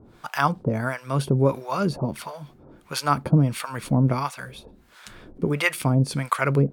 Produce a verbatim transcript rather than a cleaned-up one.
out there, and most of what was helpful was not coming from Reformed authors. But we did find some incredibly